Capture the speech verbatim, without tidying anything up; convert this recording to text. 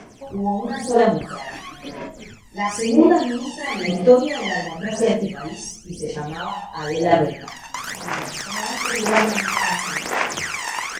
como una sola mujer. La segunda ministra en la historia de la democracia de este país, y se llamaba Adela Ricard.